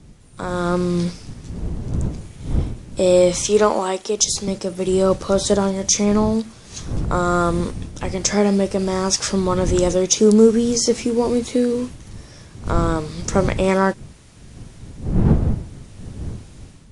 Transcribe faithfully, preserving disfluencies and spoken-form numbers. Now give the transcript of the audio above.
Um, if you don't like it, just make a video, post it on your channel. Um, I can try to make a mask from one of the other two movies if you want me to. Um, from Anarchy.